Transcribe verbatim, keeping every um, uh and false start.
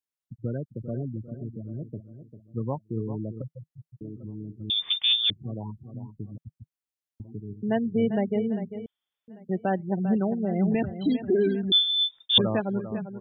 Voilà, tu as pas mal de sites internet, tu vas voir que la capacité de, de, de, voilà, même des magasins, je ne vais pas dire non, mais merci de, de voilà, faire voilà.